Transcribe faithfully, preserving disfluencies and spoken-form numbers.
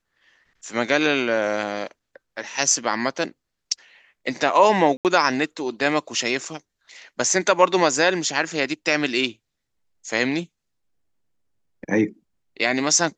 في مجال ال- الحاسب عامة. انت اه موجودة على النت قدامك وشايفها، بس انت برضو مازال مش عارف هي دي بتعمل ايه. فاهمني؟ ايوه. يعني مثلا